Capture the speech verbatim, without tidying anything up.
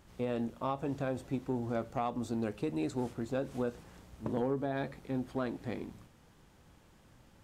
And oftentimes people who have problems in their kidneys will present with lower back and flank pain.